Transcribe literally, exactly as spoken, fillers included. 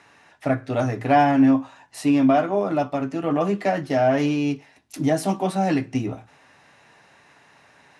fracturas de cráneo. Sin embargo, en la parte urológica ya hay, ya son cosas electivas.